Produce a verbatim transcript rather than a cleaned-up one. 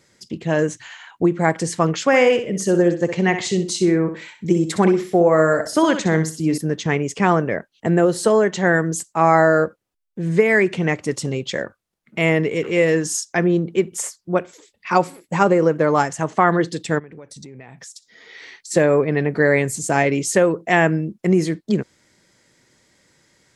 because we practice feng shui. And so there's the connection to the twenty-four solar terms used in the Chinese calendar. And those solar terms are very connected to nature. And it is, I mean, it's what, how, how they live their lives, how farmers determined what to do next. So in an agrarian society. So, um, and these are, you know,